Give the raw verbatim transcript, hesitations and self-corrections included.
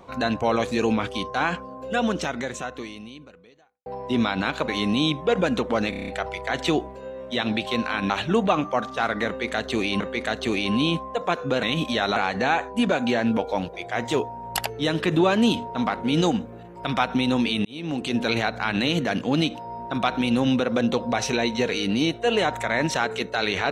dan polos di rumah kita, namun charger satu ini berbeda. Di mana K P ini berbentuk boneka Pikachu. Yang bikin aneh lubang port charger Pikachu ini, Pikachu ini tepat berada ialah ada di bagian bokong Pikachu. Yang kedua nih, tempat minum. Tempat minum ini mungkin terlihat aneh dan unik. Tempat minum berbentuk Buzz Lightyear ini terlihat keren saat kita lihat